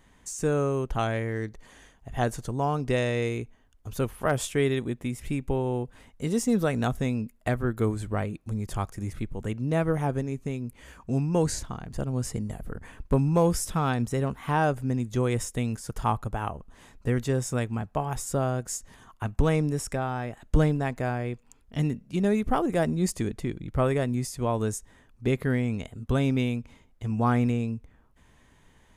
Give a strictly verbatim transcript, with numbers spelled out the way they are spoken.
So tired. I've had such a long day. I'm so frustrated with these people. It just seems like nothing ever goes right when you talk to these people. They never have anything, well, most times, I don't want to say never, but most times they don't have many joyous things to talk about. They're just like, my boss sucks. I blame this guy. I blame that guy. And, you know, you've probably gotten used to it too. You've probably gotten used to all this bickering and blaming and whining.